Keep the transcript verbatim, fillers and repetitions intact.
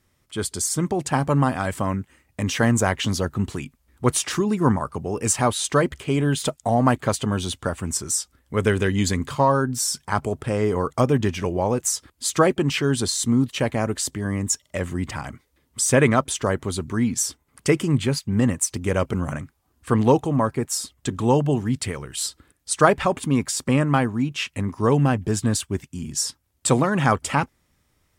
Just a simple tap on my iPhone, and transactions are complete. What's truly remarkable is how Stripe caters to all my customers' preferences. Whether they're using cards, Apple Pay, or other digital wallets, Stripe ensures a smooth checkout experience every time. Setting up Stripe was a breeze, taking just minutes to get up and running. From local markets to global retailers, Stripe helped me expand my reach and grow my business with ease. To learn how Tap